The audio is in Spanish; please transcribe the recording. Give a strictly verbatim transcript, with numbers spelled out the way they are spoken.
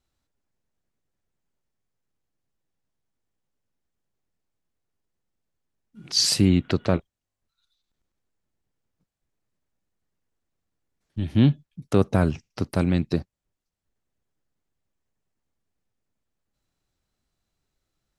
Sí, total. Ujú, total, totalmente.